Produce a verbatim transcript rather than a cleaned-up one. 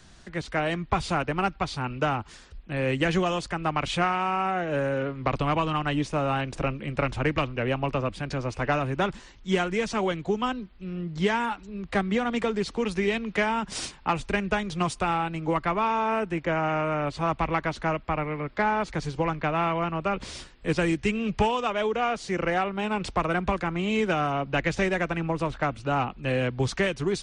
que és que hem passat, hem anat passant de... Eh, hi ha jugadors que han de marxar, eh, Bartomeu va donar una llista d'intransferibles on hi havia moltes absències destacades i tal, i el dia següent Koeman ja canvia una mica el discurs dient que als trenta anys no està ningú acabat i que s'ha de parlar cas per cas, que si es volen quedar, bueno, tal... És a dir, tinc por de veure si realment ens perdrem pel camí d'aquesta idea que tenim molts dels caps de eh, Busquets, Luis